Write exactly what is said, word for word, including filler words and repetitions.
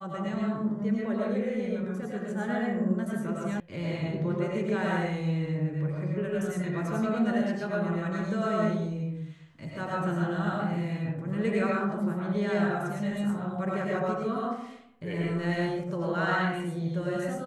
Tenía un tiempo libre y me puse a pensar en una situación eh, hipotética de, de, por ejemplo, no sé, me pasó a mí cuando era chica con mi hermanito y estaba pensando, ¿no? Eh, ponerle que vas con tu familia de vacaciones a un parque acuático eh, donde hay toboganes y todo eso.